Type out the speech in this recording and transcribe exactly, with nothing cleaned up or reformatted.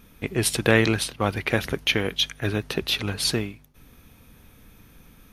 It is today listed by the Catholic Church as a titular see.